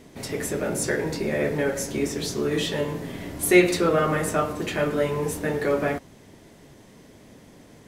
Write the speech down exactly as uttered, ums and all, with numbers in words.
Tics of uncertainty. I have no excuse or solution, save to allow myself the tremblings, then go back